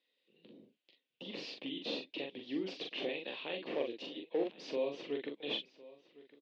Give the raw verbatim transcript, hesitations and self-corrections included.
Deep speech can be used to train a high-quality, open-source recognition.